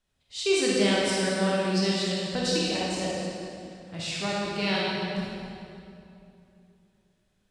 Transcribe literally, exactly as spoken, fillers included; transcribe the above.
She's a dancer, not a musician, but she gets it. I shrugged again.